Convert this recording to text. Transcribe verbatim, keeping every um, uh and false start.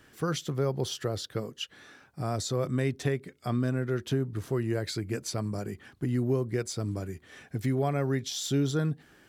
first available stress coach. Uh, so it may take a minute or two before you actually get somebody, but you will get somebody. If you want to reach Susan,